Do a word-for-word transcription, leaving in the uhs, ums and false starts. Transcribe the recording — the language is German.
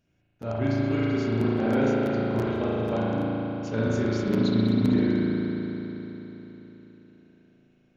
Da Hülsenfrüchte sowohl Eiweiß als auch Kohlenhydrate enthalten, seien sie als Lebensmittel umgeben.